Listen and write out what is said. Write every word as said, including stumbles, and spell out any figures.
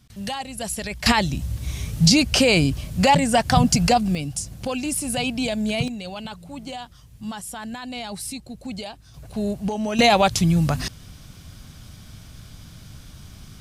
Gari za serikali, G K, gari za county government, polisi zaidi ya mia nne wanakuja masaa nane ya usiku kuja kubomolea watu nyumba.